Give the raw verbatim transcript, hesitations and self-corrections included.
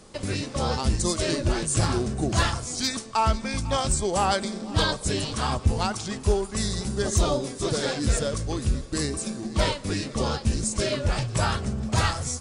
Àtòyèwèsì ògo. Chief Amina Zuhari. Patrick Oríigbe. Tẹ̀lé Sẹ́fọ̀ Ìgbé. Everybody stay right back.